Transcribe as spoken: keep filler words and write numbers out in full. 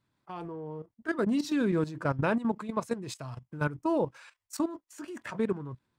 あの、例えばにじゅうよじかん何も食いませんでしたってなると、その次食べるもの